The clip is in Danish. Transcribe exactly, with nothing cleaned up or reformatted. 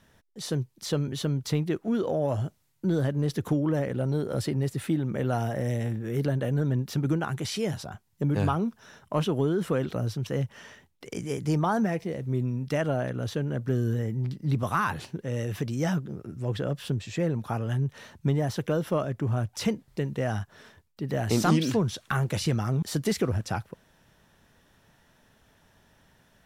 som, som, som tænkte ud over ned at have den næste cola, eller ned og se den næste film, eller øh, et eller andet, men som begyndte at engagere sig. Jeg mødte ja. mange, også røde forældre, som sagde, det, det er meget mærkeligt, at min datter eller søn er blevet liberal, øh, fordi jeg har vokset op som socialdemokrat eller andet, men jeg er så glad for, at du har tændt den der, det der samfundsengagement, så det skal du have tak for.